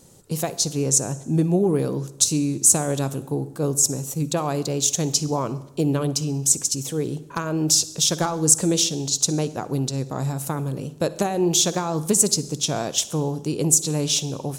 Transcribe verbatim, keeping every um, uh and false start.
effectively as a memorial to Sarah Davenport Goldsmith, who died aged twenty-one in nineteen sixty-three. And Chagall was commissioned to make that window by her family. But then Chagall visited the church for the installation of